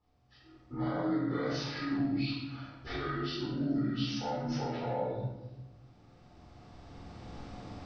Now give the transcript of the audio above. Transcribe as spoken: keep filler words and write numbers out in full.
Larry Beth Hughes plays the movie's femme fatale.